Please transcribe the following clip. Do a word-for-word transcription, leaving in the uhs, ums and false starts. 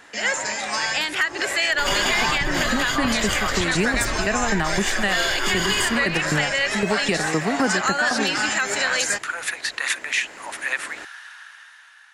Исследование подтвердилось первое научное исследование. Его первые выводы таковы.